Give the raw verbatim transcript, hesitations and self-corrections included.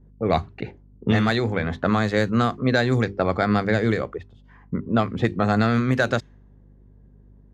lakki. Mm. En mä juhlinut sitä. Mä olisin, että no mitä juhlittavaa, kun en mä vielä yliopistossa. No sit mä sanoin, no mitä tässä